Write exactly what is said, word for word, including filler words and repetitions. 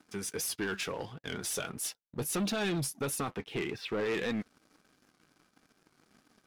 is, is spiritual in a sense. But sometimes that's not the case, right? And